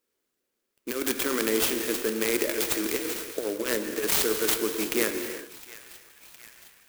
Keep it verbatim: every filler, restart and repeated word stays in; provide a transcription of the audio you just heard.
No determination has been made as to if or when this service would begin.